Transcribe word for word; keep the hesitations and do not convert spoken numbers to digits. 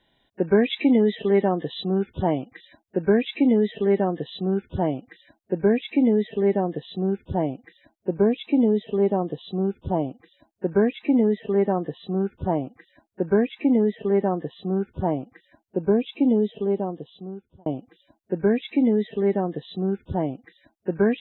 The birch canoe slid on the smooth planks. The birch canoe slid on the smooth planks. The birch canoe slid on the smooth planks. The birch canoe slid on the smooth planks. The birch canoe slid on the smooth planks. The birch canoe slid on the smooth planks. The birch canoe slid on the smooth planks. The birch canoe slid on the smooth planks. The birch